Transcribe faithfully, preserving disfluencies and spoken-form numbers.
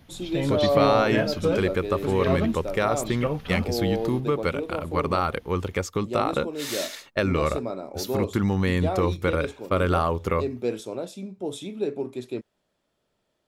Spotify, su tutte le piattaforme di podcasting e anche su YouTube per guardare oltre che ascoltare. E allora sfrutto il momento per fare l'outro.